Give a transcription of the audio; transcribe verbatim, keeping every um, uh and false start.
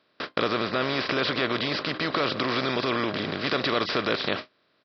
Razem z nami jest Leszek Jagodziński, piłkarz drużyny Motor Lublin. Witam Cię bardzo serdecznie.